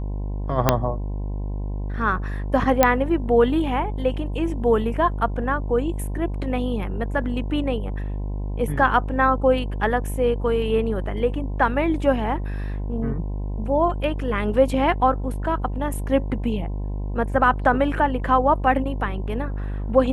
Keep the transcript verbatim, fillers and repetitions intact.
हाँ हाँ हाँ। हाँ, तो हरियाणवी बोली है, लेकिन इस बोली का अपना कोई स्क्रिप्ट नहीं है, मतलब लिपि नहीं है। इसका हम्म अपना कोई अलग से कोई ये नहीं होता। लेकिन तमिल जो है न, हम्म। वो एक लैंग्वेज है और उसका अपना स्क्रिप्ट भी है। मतलब आप तमिल का लिखा हुआ पढ़ नहीं पाएंगे ना, वो